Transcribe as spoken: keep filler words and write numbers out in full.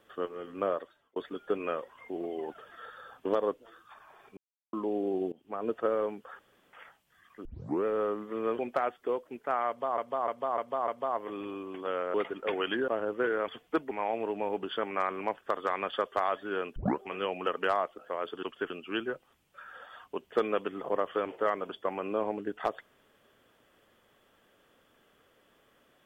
النار وصلت لنا وضرت معناتها نتاع ستوك نتاع بعض بعض بعض بعض بعض المواد الأولية. هذا في الطب ما عمره ما هو باش يمنع المصدر رجع نشاط عاديا من يوم الأربعاء ستة وعشرين بسيف جويليا، وتسنى بالحرفاء نتاعنا باش طمناهم اللي تحصل